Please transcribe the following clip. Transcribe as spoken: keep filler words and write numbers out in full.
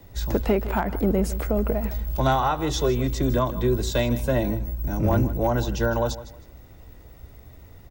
to take part in this program. Well, now, obviously, you two don't do the same thing. Now, one, mm-hmm. one is a journalist.